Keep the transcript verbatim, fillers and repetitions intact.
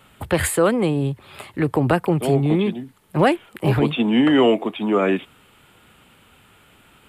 personne et le combat continue. On continue. Ouais. On oui. continue, on continue à